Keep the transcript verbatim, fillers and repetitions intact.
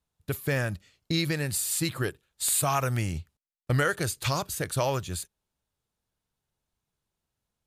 defend, even in secret, sodomy. America's top sexologists